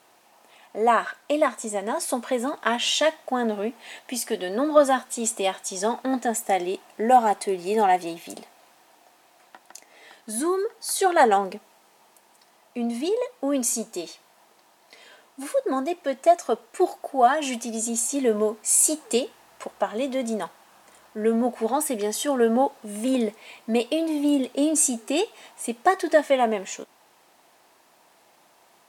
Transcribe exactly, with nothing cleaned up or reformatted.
L'art et l'artisanat sont présents à chaque coin de rue, puisque de nombreux artistes et artisans ont installé leur atelier dans la vieille ville. Zoom sur la langue. Une ville ou une cité? Vous vous demandez peut-être pourquoi j'utilise ici le mot « cité » pour parler de Dinan. Le mot courant, c'est bien sûr le mot « ville », mais une ville et une cité, c'est pas tout à fait la même chose.